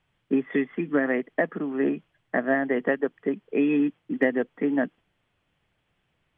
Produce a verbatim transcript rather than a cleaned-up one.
et ceux-ci doivent être approuvés avant d'être adoptés et d'adopter notre